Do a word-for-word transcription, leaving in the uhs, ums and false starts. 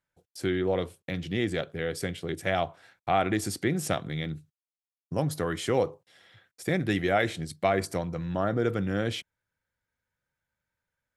to a lot of engineers out there. Essentially, it's how hard it is to spin something. And long story short, standard deviation is based on the moment of inertia